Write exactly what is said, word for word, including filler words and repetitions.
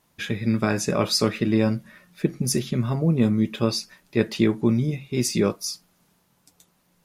Hinweise auf solche Lehren finden sich im Harmonia-Mythos der Theogonie Hesiods.